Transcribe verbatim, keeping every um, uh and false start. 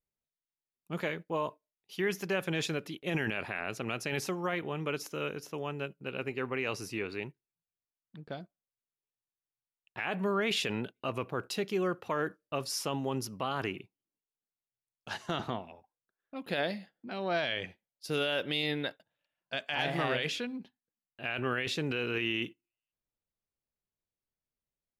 Okay, well, here's the definition that the internet has. I'm not saying it's the right one, but it's the it's the one that, that I think everybody else is using. Okay. Admiration of a particular part of someone's body. Oh. Okay. No way. So that mean a- admiration? Admiration to the